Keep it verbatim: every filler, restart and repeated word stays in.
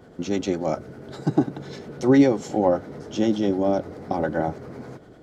J J Watt. three oh four, J J Watt autograph.